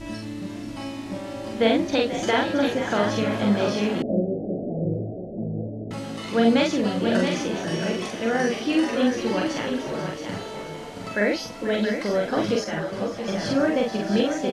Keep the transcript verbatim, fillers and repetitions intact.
Then take staphylococulture and measure the otitis. When measuring the otitis, there are a few things to watch out for. First, when you pull a culture sample, ensure that you've mixed it